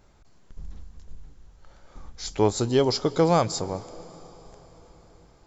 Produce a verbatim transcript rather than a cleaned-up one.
что за девушка казанцева